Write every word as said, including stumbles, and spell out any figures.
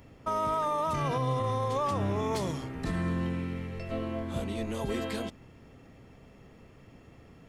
Oh, honey, you know we've come